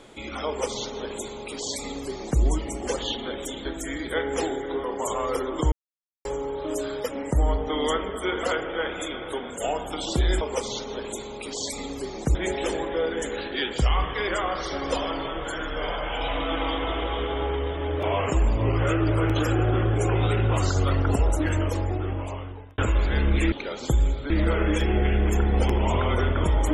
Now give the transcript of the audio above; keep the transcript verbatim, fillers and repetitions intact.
किसी पे कोई वश नहीं लगी है ठोकर मार दो, मौत अंत है नहीं तो मौत से बस नहीं, किसी पे क्यों डरे ये जाके आसमान में क्या जिंदगी